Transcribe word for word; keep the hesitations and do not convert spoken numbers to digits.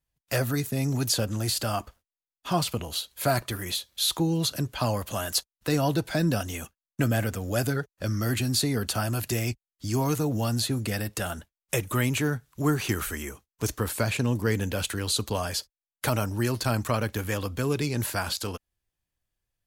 everything would suddenly stop. Hospitals, factories, schools, and power plants, they all depend on you. No matter the weather, emergency, or time of day, you're the ones who get it done. At Grainger, we're here for you with professional-grade industrial supplies. Count on real-time product availability and fast delivery.